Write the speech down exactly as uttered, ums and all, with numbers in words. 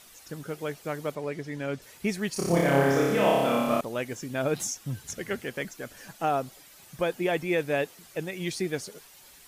Tim Cook likes to talk about the legacy nodes. He's reached the point now where he's like, you all know about the legacy nodes. It's like, okay, thanks, Tim. Um, but the idea that, and that you see this